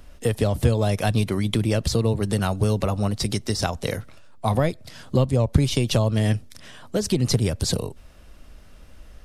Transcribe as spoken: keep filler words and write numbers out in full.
If y'all feel like I need to redo the episode over, then I will, but I wanted to get this out there. All right. Love y'all. Appreciate y'all, man. Let's get into the episode.